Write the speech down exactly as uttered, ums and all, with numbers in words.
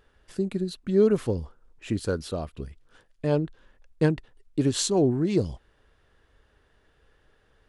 "I think it is beautiful," she said softly, "and, and it is so real."